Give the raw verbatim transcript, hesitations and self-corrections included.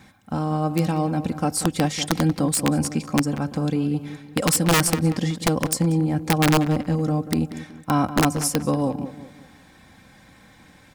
Vyhral napríklad súťaž študentov slovenských konzervatórií, je osemnásobný držiteľ ocenenia Talanovej Európy a má za sebou